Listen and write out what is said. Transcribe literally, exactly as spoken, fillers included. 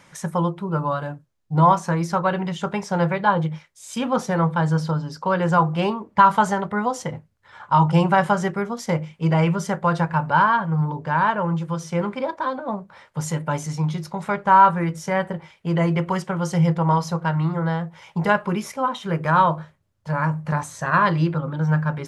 Você falou tudo agora. Nossa, isso agora me deixou pensando, é verdade. Se você não faz as suas escolhas, alguém tá fazendo por você. Alguém vai fazer por você. E daí você pode acabar num lugar onde você não queria estar, não. Você vai se sentir desconfortável, etcétera. E daí depois para você retomar o seu caminho, né? Então é por isso que eu acho legal tra- traçar ali, pelo menos na cabeça